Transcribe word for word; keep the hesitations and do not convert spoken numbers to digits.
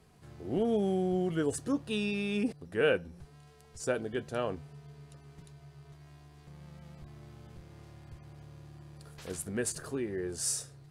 Ooh, little spooky. Good. Setting a good tone. As the mist clears,